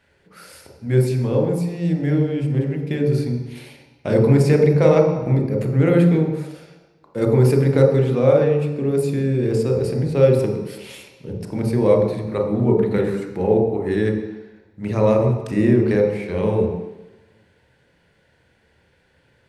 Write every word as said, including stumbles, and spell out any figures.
Meus irmãos e meus, meus brinquedos, assim. Aí eu comecei a brincar lá. come- A primeira vez que eu, eu comecei a brincar com eles lá, a gente criou esse, essa, essa amizade, sabe? Eu comecei o hábito de ir pra rua, brincar de futebol, correr, me ralava inteiro, caía no chão.